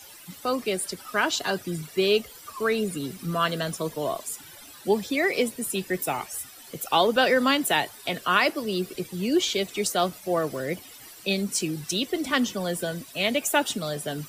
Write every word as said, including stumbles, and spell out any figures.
focus to crush out these big, crazy, monumental goals? Well, here is the secret sauce. It's all about your mindset. And I believe if you shift yourself forward into deep intentionalism and exceptionalism,